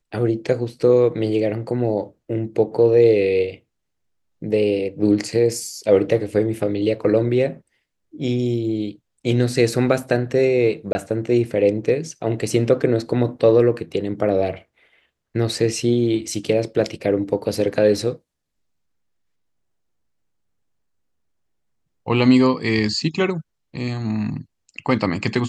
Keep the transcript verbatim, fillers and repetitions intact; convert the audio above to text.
Ahorita justo me llegaron como un poco de, de dulces, ahorita que fue mi familia a Colombia, y, y no sé, son bastante, bastante diferentes, aunque siento que no es como todo lo que tienen para dar. No sé si, si quieras platicar un poco acerca de eso. Hola amigo, Eh, sí, claro. Em, Cuéntame, ¿qué te